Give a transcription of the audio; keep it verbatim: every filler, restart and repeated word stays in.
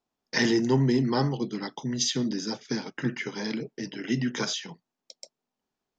Elle est nommée membre de la commission des Affaires culturelles et de l'Éducation.